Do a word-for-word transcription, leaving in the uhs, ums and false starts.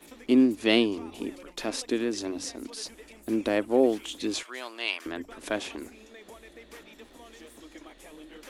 In vain he protested his innocence, and divulged his real name and profession.